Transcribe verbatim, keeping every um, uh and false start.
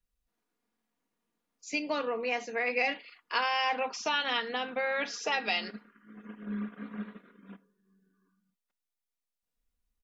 Single room, yes, very good. Uh, Roxana, number seven.